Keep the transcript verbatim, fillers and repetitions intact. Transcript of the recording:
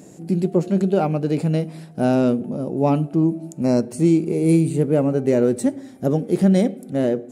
তিনটি প্রশ্ন কিন্তু আমাদের এখানে ওয়ান টু থ্রি এই হিসাবে আমাদের দেওয়া রয়েছে এবং এখানে